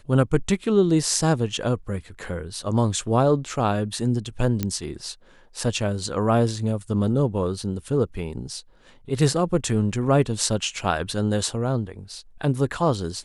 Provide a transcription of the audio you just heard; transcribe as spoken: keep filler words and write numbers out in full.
When a particularly savage outbreak occurs amongst wild tribes in the dependencies, such as a rising of the Manobos in the Philippines, it is opportune to write of such tribes and their surroundings, and the causes